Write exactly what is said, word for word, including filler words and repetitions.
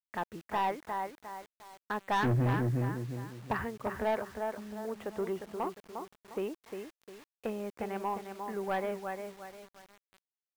capital, acá uh-huh, uh-huh, uh-huh. vas a encontrar mucho turismo, ¿sí? ¿sí? Eh, tenemos lugares